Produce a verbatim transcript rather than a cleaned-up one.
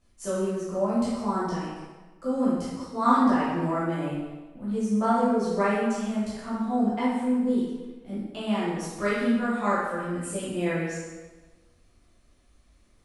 So he was going to Klondike, going to Klondike, Nora May, when his mother was writing to him to come home every week, and Anne was breaking her heart for him at Saint Mary's.